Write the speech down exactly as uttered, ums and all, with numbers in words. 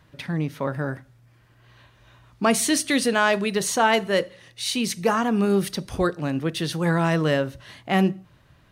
attorney for her. My sisters and I, we decide that she's got to move to Portland, which is where I live. And